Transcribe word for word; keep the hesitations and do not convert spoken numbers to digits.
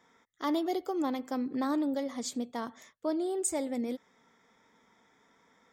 அனைவருக்கும் வணக்கம். நான் உங்கள் ஹஷ்மிதா. பொன்னியின் செல்வனில்